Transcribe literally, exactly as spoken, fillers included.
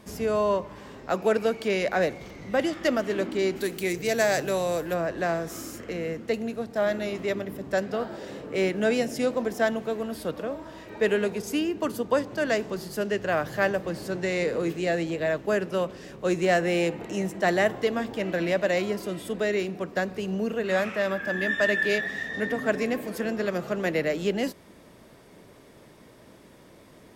Ha sido acuerdos que, a ver, varios temas de los que, que hoy día la, lo, lo, las eh, técnicos estaban hoy día manifestando eh, no habían sido conversadas nunca con nosotros, pero lo que sí, por supuesto, la disposición de trabajar, la disposición de hoy día de llegar a acuerdos, hoy día de instalar temas que en realidad para ellas son súper importantes y muy relevantes además también para que nuestros jardines funcionen de la mejor manera. Y en eso